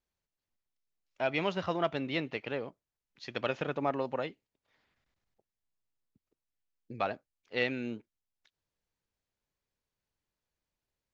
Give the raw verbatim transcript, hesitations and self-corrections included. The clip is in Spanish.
Habíamos dejado una pendiente, creo. Si te parece retomarlo por ahí. Vale. Em,